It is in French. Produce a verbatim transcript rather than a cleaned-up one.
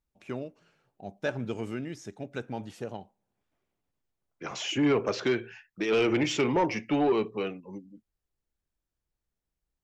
champion, en termes de revenus, c'est complètement différent. Bien sûr, parce que les revenus seulement du tour, euh,